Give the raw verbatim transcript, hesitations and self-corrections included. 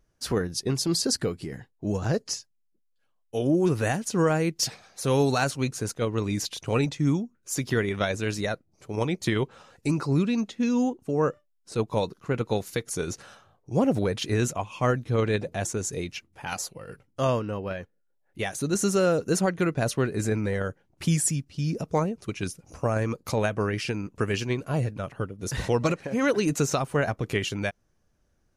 Passwords in some Cisco gear. What? Oh, that's right. So last week, Cisco released twenty-two security advisors, yet twenty-two, including two for so-called critical fixes, one of which is a hard-coded S S H password. Oh, no way. Yeah, so this is a this hard-coded password is in their P C P appliance, which is Prime Collaboration Provisioning. I had not heard of this before, but apparently it's a software application that